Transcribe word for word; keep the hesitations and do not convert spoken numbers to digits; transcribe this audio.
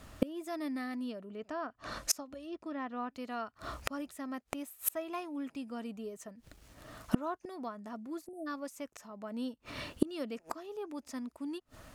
धेरैजना नानीहरूले त सबै कुरा रटेर परीक्षामा त्यसैलाई उल्टी गरिदिएछन्। रट्नुभन्दा बुझ्नु आवश्यक छ भनी यिनीहरूले कहिले बुझ्छन् कुन्नी?